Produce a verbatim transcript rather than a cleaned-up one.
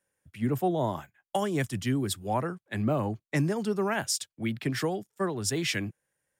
Beautiful lawn. All you have to do is water and mow, and they'll do the rest. Weed control, fertilization,